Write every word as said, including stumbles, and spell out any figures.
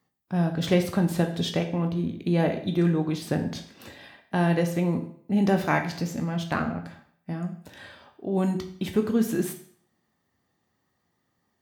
äh, Geschlechtskonzepte stecken und die eher ideologisch sind. Äh, deswegen hinterfrage ich das immer stark. Ja? Und ich begrüße es